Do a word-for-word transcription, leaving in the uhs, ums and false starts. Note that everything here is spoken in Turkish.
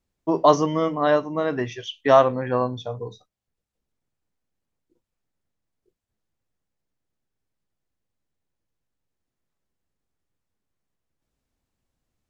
Bu azınlığın hayatında ne değişir? Yarın Öcalan dışarıda olsa.